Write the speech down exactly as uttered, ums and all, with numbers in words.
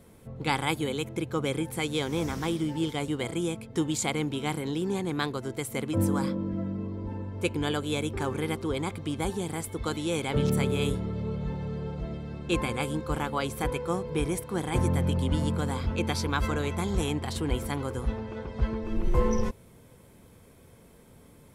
Garraio elektriko berritzaile honen amairu ibilgailu berriek Tubisaren bigarren linean emango dute zerbitzua. Teknologiarik aurreratuenak bidaia erraztuko die erabiltzaileei. Eta eraginkorragoa izateko berezko erraietatik ibiliko da, eta semaforoetan lehentasuna izango du.